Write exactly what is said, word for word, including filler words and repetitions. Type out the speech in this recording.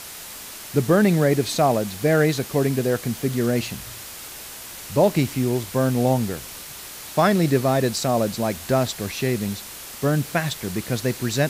The burning rate of solids varies according to their configuration. Bulky fuels burn longer. Finely divided solids like dust or shavings burn faster because they present